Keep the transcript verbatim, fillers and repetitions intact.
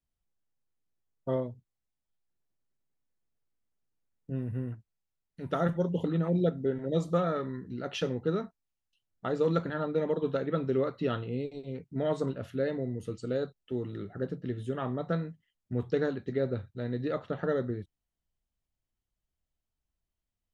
اه. مهم. انت عارف برضو، خليني اقول لك بالمناسبه الاكشن وكده، عايز اقول لك ان احنا عندنا برضو تقريبا دلوقتي يعني ايه معظم الافلام والمسلسلات والحاجات التلفزيون عامه متجهه الاتجاه ده، لان دي اكتر حاجه بقت